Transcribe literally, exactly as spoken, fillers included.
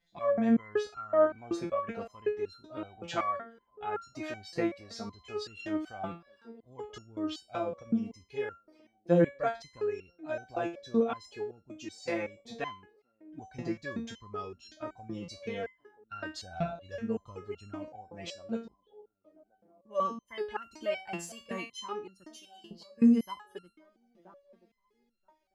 our members are mostly public authorities, uh, which are at different stages on the transition from war towards uh, community care. Very practically, I would like to ask you, what would you say to them? What can they do to promote uh, community care at uh, either local, regional, or national level? Well, very practically, I seek out champions of change. Who is up for the